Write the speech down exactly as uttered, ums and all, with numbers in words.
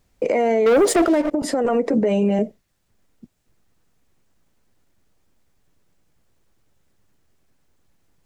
É, eu não sei como é que funciona muito bem, né?